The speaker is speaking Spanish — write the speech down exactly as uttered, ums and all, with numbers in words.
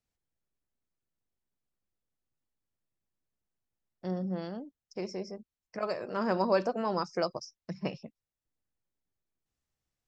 Ujú. Sí, sí, sí. Creo que nos hemos vuelto como más flojos.